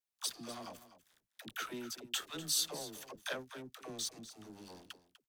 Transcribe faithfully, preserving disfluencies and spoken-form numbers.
love. It creates a twin soul for every person in the world.